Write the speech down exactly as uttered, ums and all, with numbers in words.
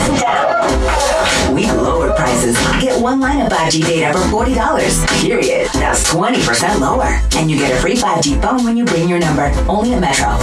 We lower prices. Get one line of five G data for forty dollars, period. That's twenty percent lower. And you get a free five G phone when you bring your number. Only at Metro.